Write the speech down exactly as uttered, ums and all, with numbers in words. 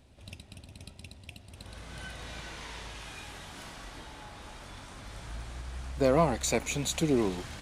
There are exceptions to the rule.